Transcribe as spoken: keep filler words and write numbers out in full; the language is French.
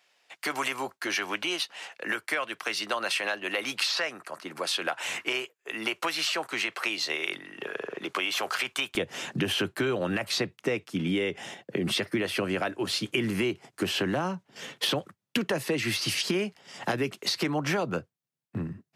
Que voulez-vous que je vous dise? Le cœur du président national de la Ligue saigne quand il voit cela. Et les positions que j'ai prises et le, les positions critiques de ce qu'on acceptait qu'il y ait une circulation virale aussi élevée que cela sont tout à fait justifiées avec ce qui est mon job. Mmh.